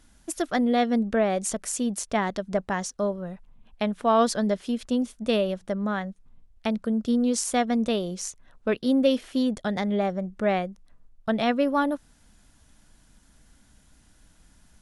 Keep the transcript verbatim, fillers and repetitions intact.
The feast of unleavened bread succeeds that of the Passover, and falls on the fifteenth day of the month, and continues seven days, wherein they feed on unleavened bread, on every one of